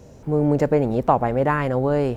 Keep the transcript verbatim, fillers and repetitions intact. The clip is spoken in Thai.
มึงมึงจะเป็นอย่างนี้ต่อไปไม่ได้นะเว้ย